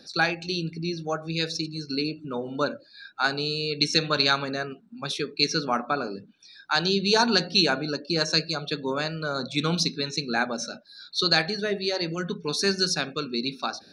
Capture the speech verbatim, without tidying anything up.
slightly increase what we have seen is late November आणि December ह्या म्हयन्यान मातशे केसीस वाडपाक लागले आणि वी आर लकी आमी लकी आसा की आमच्या गोव्यान जिनोम सिक्वेन्सिंग लॅब आसा so that is why we are able to process the sample very fast